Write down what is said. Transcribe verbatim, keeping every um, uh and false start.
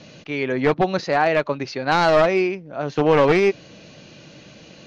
Tranquilo, yo pongo ese aire acondicionado ahí, subo los bits.